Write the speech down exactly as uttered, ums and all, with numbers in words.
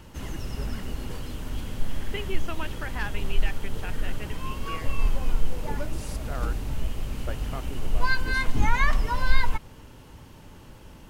Thank you so much for having me, Doctor Chaka. Good to be here. Well, let's start by talking about this.